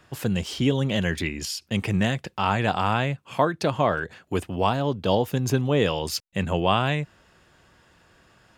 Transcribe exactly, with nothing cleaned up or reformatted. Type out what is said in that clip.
in the healing energies and connect eye to eye, heart to heart with wild dolphins and whales in Hawaii,